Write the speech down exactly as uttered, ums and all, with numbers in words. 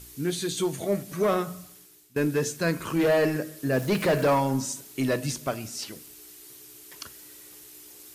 ne se sauveront point d'un destin cruel, la décadence et la disparition.